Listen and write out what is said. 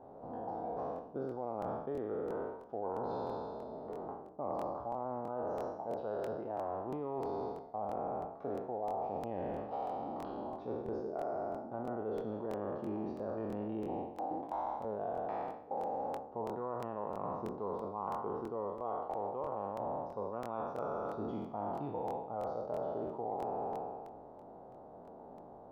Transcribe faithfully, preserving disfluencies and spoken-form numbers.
This is one of my favorite forks. Uh, climb lights, that's right to the alloy wheels. Uh, pretty cool option here. So this, uh, I remember this from the Grand Marquis that we made. Where that, pull the door handle down, so the door's unlocked. If the door was locked, pull the door handle, so the ring lights up, so you find the keyhole. I always thought that was pretty cool.